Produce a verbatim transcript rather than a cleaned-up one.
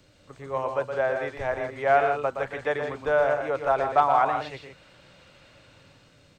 markii oo badbaadiyay tahriibiyaal badda ka jari muddo iyo Taliban walayn sheeg